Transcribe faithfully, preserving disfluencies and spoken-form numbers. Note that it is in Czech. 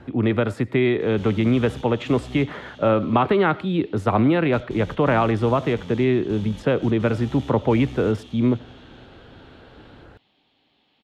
univerzity do dění ve společnosti. Máte nějaký záměr, jak, jak to realizovat, jak tedy více univerzitu propojit s tím